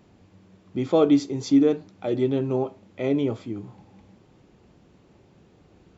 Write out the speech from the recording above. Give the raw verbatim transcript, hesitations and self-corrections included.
Before this incident I didn't know any of you.